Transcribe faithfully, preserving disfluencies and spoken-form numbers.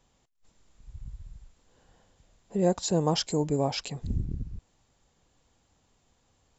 реакция машки убивашки